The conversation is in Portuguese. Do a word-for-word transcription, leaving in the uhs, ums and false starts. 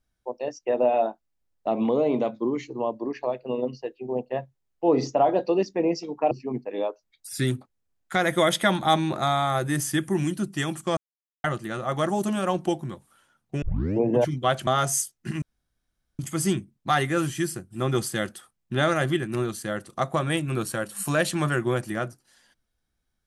acontece, que é da, da mãe, da bruxa, de uma bruxa lá que eu não lembro certinho como é que é. Pô, estraga toda a experiência que o cara filme, tá ligado? Sim. Cara, é que eu acho que a, a, a D C por muito tempo ficou Marvel, tá ligado? Agora voltou a melhorar um pouco, meu. Com o Pois é. último Batman, mas, tipo assim, a Liga da Justiça não deu certo. Mulher Maravilha não deu certo. Aquaman não deu certo. Flash é uma vergonha, tá ligado?